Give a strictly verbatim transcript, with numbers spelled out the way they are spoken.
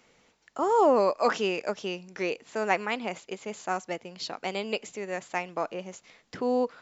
Oh, okay, okay, great. So like mine has it says Sal's betting shop and then next to the signboard it has two